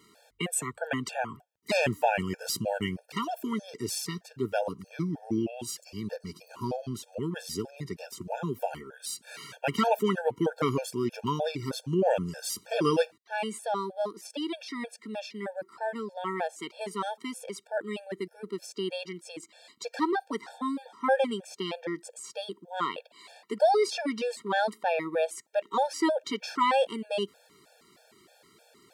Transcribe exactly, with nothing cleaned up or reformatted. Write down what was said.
In Sacramento. And finally this morning, California is set to develop new rules aimed at making homes more resilient against wildfires. My California Report co-host Lily Jamali has more on this. Hey, Lily. Hi, Saul. Well, State Insurance Commissioner Ricardo Lara said his office is partnering with a group of state agencies to come up with home hardening standards statewide. The goal is to reduce wildfire risk, but also to try and make